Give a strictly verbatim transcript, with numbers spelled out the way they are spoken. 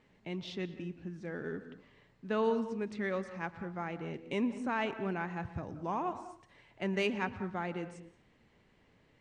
and should be preserved. Those materials have provided insight when I have felt lost, and they have provided